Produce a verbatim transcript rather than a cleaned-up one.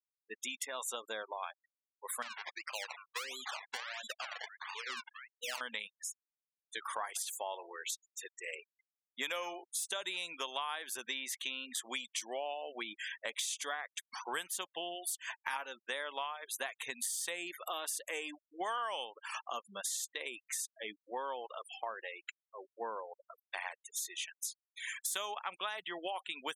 the details of their life were frequently called warnings to Christ followers today. You know, studying the lives of these kings, we draw, we extract principles out of their lives that can save us a world of mistakes, a world of heartache, a world of bad decisions. So I'm glad you're walking with